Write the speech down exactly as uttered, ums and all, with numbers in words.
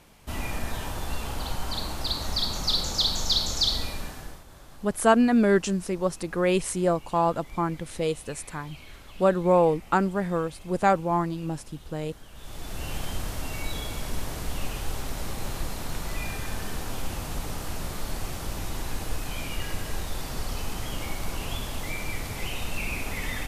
What sudden emergency was the Grey Seal called upon to face this time? What role, unrehearsed, without warning, must he play?